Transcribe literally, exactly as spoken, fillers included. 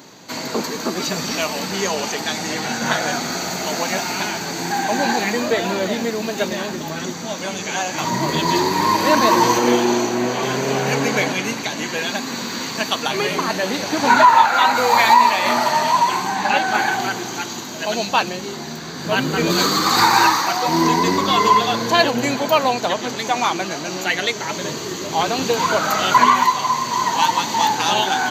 ไม่ใช่แต่ของพี่โอเสียงดังดีมันได้เลยของคนนี้ของผมผมดึงเบรกมือพี่ไม่รู้มันจะไม่ต้องดึงมาไม่ต้องดึงก็ได้ครับไม่เป็นถ้าดึงเบรกมือที่กัดยิบเลยนะถ้าขับหลังไม่ปัดเดี๋ยวพี่คือผมลองดูงานไหนปัดปัดปัดปัดของผมปัดไหมพี่ปัดดึงปัดก็ดึงดึงก็ลงแล้วก็ใช่ผมดึงก็ลงแต่ว่าจังหวะมันเหมือนมันใส่กันเล็กตามไปเลยอ๋อต้องดึงกดวางวางวางเท้า